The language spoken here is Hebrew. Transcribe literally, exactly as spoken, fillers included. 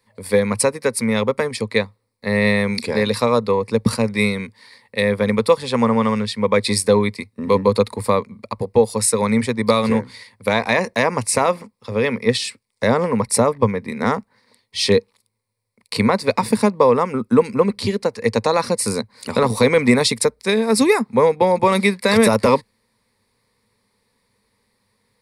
ומצאתי את עצמי הרבה פעמים שוקע, לחרדות, לפחדים, ואני בטוח שיש המון המון אנשים בבית שהזדהו איתי, באותה תקופה, אפרופו חוסר אונים שדיברנו, והיה מצב, חברים, היה לנו מצב במדינה, שכמעט ואף אחד בעולם לא מכיר את התא לחץ הזה. אנחנו חיים במדינה שהיא קצת הזויה, בוא נגיד את האמת. קצת הרבה.